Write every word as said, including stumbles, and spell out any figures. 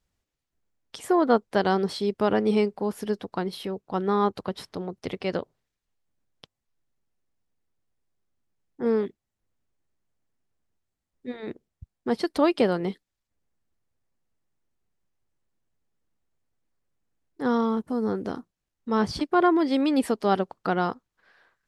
来そうだったらあの C パラに変更するとかにしようかなとかちょっと思ってるけど。うん。うん。まあちょっと遠いけどね。ああ、そうなんだ。まあ C パラも地味に外歩くから、